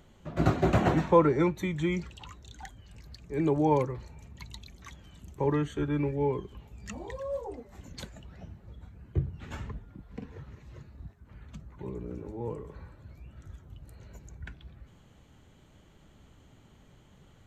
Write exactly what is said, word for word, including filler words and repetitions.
You pour the M T G in the water. Pour this shit in the water. Ooh. Pour it in the water.